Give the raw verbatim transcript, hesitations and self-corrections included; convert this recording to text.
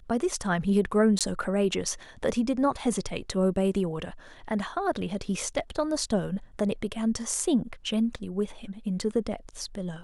By this time he had grown so courageous that he did not hesitate to obey the order, and hardly had he stepped on the stone than it began to sink gently with him into the depths below.